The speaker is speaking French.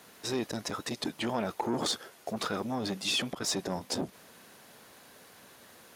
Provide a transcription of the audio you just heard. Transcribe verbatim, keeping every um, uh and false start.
est interdite durant la course, contrairement aux éditions précédentes.